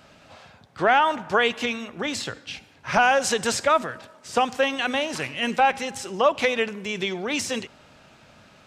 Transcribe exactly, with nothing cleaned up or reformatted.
Groundbreaking research has discovered something amazing. In fact, it's located in the, the recent